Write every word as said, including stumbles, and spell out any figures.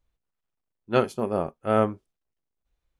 No, it's not that. Um,